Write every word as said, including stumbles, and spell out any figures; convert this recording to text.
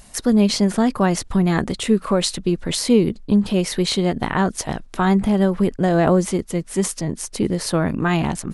Explanations likewise point out the true course to be pursued, in case we should at the outset find that a wit low owes its existence to the soric miasm.